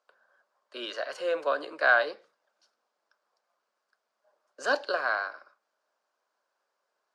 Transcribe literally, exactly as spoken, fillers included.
thì sẽ thêm có những cái rất là